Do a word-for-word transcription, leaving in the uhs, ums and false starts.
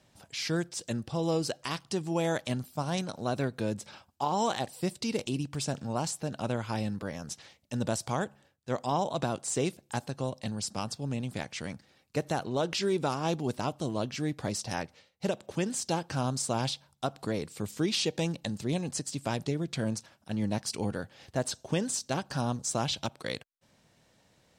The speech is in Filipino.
shirts and polos, activewear, and fine leather goods, all at fifty to eighty percent less than other high-end brands. And the best part? They're all about safe, ethical, and responsible manufacturing. Get that luxury vibe without the luxury price tag. Hit up quince.com slash upgrade for free shipping and three sixty-five day returns on your next order. That's quince.com slash upgrade.